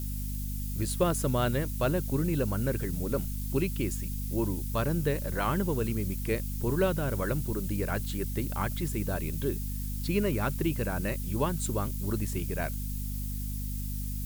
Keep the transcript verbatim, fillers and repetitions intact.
விசுவாசமான பல குறுநில மன்னர்கள் மூலம் புலிகேசி ஒரு பரந்த இராணுவ வலிமை மிக்க பொருளாதார வளம் பொருந்திய இராச்சியத்தை ஆட்சி செய்தார் என்று சீன யாத்ரீகரான யுவான்சுவாங் உறுதி செய்கிறார்.